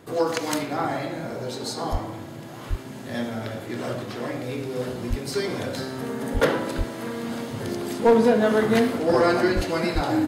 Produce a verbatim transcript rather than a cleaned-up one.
four twenty-nine, uh, there's a song, and uh, if you'd like to join me, we'll, we can sing this. What was that number again? four twenty-nine.